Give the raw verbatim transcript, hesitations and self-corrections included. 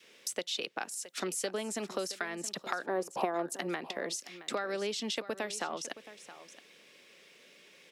that shape us, from siblings and close friends to partners, parents, and mentors, to our relationship with ourselves